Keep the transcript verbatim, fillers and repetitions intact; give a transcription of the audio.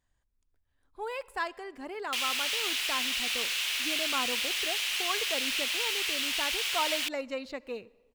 હું એક સાયકલ ઘરે લાવવા માટે ઉત્સાહિત હતો, જેને મારો પુત્ર ફોલ્ડ કરી શકે અને તેની સાથે કોલેજ લઈ જઈ શકે.